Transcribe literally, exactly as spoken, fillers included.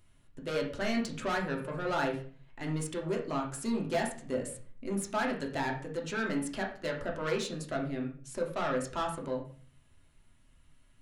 But they had planned to try her for her life, and Mister Whitlock soon guessed this, in spite of the fact that the Germans kept their preparations from him so far as possible.